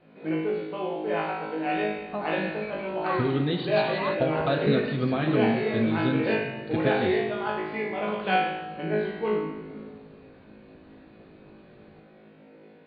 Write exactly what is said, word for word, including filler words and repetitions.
Höre nicht auf alternative Meinungen, denn sie sind gefährlich.